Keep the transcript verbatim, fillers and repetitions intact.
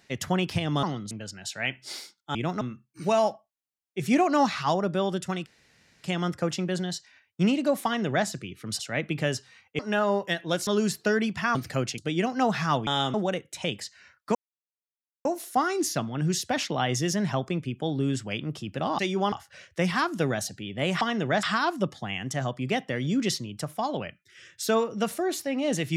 a twenty K a month business, right? Um, you don't know. Well, if you don't know how to build a twenty K a month coaching business, you need to go find the recipe from, right? Because if you know, let's lose thirty pounds coaching, but you don't know how, um, what it takes. Go, go find someone who specializes in helping people lose weight and keep it off. So you want off. They have the recipe. They find the rest, have the plan to help you get there. You just need to follow it. So the first thing is, if you